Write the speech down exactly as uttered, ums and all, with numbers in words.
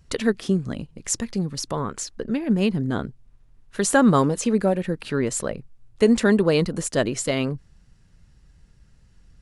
looked at her keenly, expecting a response, but Mary made him none. For some moments he regarded her curiously, then turned away into the study, saying,